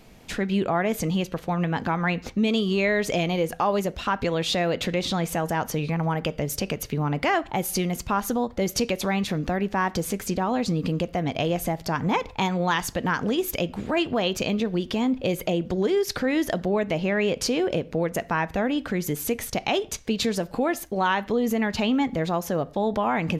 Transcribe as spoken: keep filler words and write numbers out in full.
tribute artist, and he has performed in Montgomery many years, and it is always a popular show. It traditionally sells out, so you're going to want to get those tickets if you want to go as soon as possible. Those tickets range from thirty-five dollars to sixty dollars, and you can get them at A S F dot net. And last but not least, a great way to end your weekend is a blues cruise aboard the Harriet two. It boards at five thirty, cruises six to eight, features, of course, live blues entertainment. There's also a full bar and